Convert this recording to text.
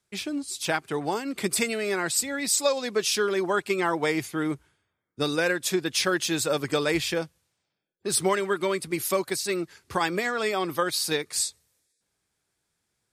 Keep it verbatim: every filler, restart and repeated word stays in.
Chapter one, continuing in our series, slowly but surely working our way through the letter to the churches of Galatia. This morning we're going to be focusing primarily on verse six.